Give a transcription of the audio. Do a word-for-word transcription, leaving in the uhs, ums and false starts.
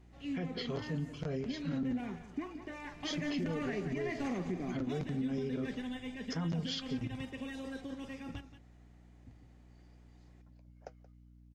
petrol in place and secured with a ring made of camel skin.